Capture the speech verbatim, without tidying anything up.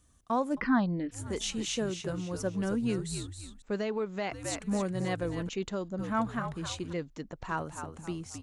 All the kindness that she showed them was of no use, for they were vexed more than ever when she told them how happy she lived at the palace of the Beast.